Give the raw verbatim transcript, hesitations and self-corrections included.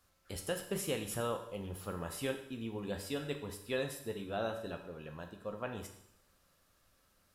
Está especializado en información y divulgación de cuestiones derivadas de la problemática urbanística.